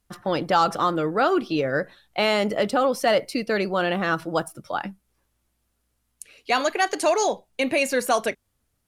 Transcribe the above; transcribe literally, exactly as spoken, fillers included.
point dogs on the road here, and a total set at two thirty-one and a half. What's the play? Yeah, I'm looking at the total in Pacers Celtics.